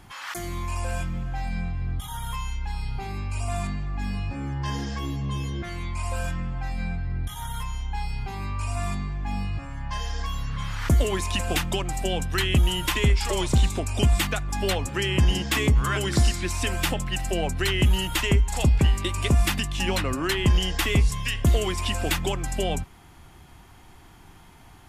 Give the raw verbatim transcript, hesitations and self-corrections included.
Always keep a gun for a rainy day. Always keep a good stack for a rainy day. Always keep your sim copied for a rainy day. Copy. It gets sticky on a rainy day. Always keep a gun for a